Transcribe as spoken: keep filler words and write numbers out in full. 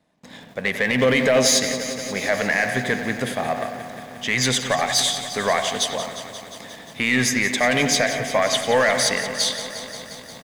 But if anybody does sin, we have an advocate with the Father, Jesus Christ, the righteous one. He is the atoning sacrifice for our sins,